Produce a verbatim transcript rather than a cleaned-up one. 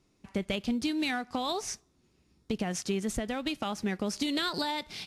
that they can do miracles, because Jesus said there will be false miracles. Do not let